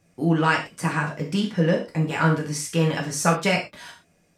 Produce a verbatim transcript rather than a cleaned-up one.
or like to have a deeper look and get under the skin of a subject,